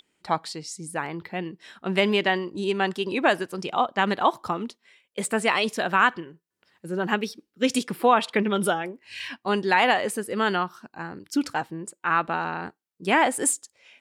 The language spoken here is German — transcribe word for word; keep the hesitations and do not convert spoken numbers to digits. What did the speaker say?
toxisch sie sein können. Und wenn mir dann jemand gegenüber sitzt und die auch, damit auch kommt, ist das ja eigentlich zu erwarten. Also dann habe ich richtig geforscht, könnte man sagen. Und leider ist es immer noch ähm, zutreffend. Aber ja, es ist